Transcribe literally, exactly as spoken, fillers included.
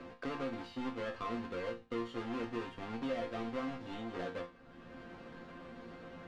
哥德里希和唐伍德都是乐队从第二张专辑以来的